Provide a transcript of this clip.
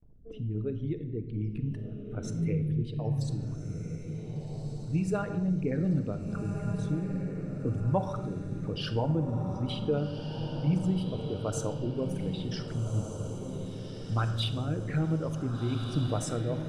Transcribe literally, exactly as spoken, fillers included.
Tiere hier in der Gegend fast täglich aufsuchten. Sie sah ihnen gerne beim Trinken zu und mochte die verschwommenen Gesichter, die sich auf der Wasseroberfläche spiegelten. Manchmal kamen auf dem Weg zum Wasserloch